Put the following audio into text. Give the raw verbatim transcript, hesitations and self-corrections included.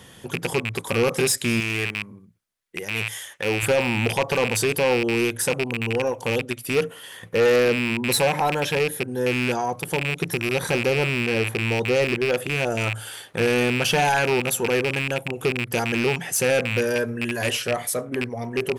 ممكن تاخد قرارات ريسكي يعني، وفيها مخاطرة بسيطة ويكسبوا من ورا القرارات دي كتير. أم، بصراحة أنا شايف إن العاطفة ممكن تتدخل دايما في المواضيع اللي بيبقى فيها أم، مشاعر وناس قريبة منك، ممكن تعمل لهم حساب أم، للعشرة، حساب لمعاملتهم